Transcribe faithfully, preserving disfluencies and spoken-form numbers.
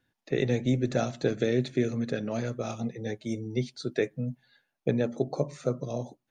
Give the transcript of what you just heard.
Der Energiebedarf der Welt wäre mit erneuerbaren Energien nicht zu decken, wenn der Pro-Kopf-Verbrauch